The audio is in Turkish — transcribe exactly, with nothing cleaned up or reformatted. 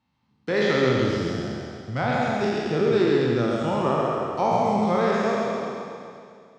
beş ay öncesinde Mersin'deki terör eyleminden sonra Afyonkarahisar